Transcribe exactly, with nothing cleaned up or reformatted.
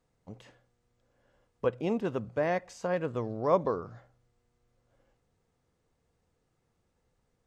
but into the back side of the rubber.